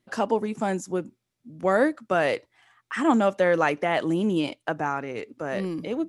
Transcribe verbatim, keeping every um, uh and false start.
A couple refunds would work, but I don't know if they're like that lenient about it, but mm. it would